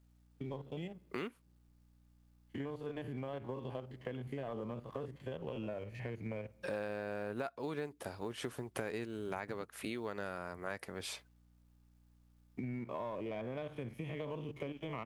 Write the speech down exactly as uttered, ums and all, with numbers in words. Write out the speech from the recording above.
في نقطة تانية؟ امم في نقطة تانية في دماغك برضه حابب تتكلم فيها على ما انت قرأت الكتاب ولا مفيش حاجة في دماغك؟ آه لا، قول انت، قول شوف انت ايه اللي عجبك فيه وانا معاك يا باشا. أمم، اه يعني انا كان في حاجة برضه اتكلم